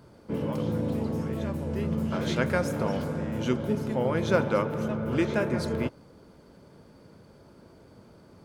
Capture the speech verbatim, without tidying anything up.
À chaque instant, je comprends et j'adopte l'état d'esprit